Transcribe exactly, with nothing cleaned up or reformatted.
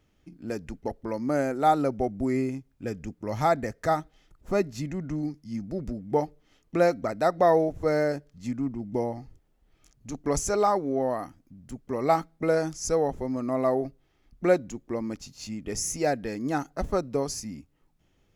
le dukpɔkplɔ me la le bɔbɔe le dukplɔha ɖeka ƒe dziɖuɖu yi bubu gbɔ kple gbadagbawo ƒe dziɖuɖu gbɔ. Dukplɔsela wɔa dukplɔla kple sewɔƒemenɔlawo kple dukplɔmetsitsi ɖe sia ɖe nya eƒe dɔ si